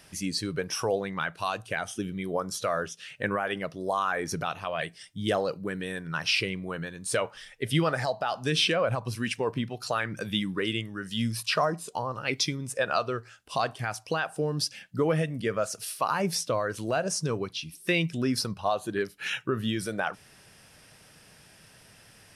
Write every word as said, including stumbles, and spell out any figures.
who have been trolling my podcast, leaving me one stars and writing up lies about how I yell at women and I shame women. And so if you want to help out this show and help us reach more people, climb the rating reviews charts on iTunes and other podcast platforms, go ahead and give us five stars. Let us know what you think. Leave some positive reviews in that.